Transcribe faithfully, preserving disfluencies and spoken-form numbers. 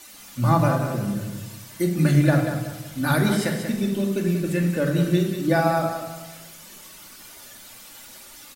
महाभारत के अंदर एक महिला नारी शक्ति के तौर पर रिप्रेजेंट कर रही है या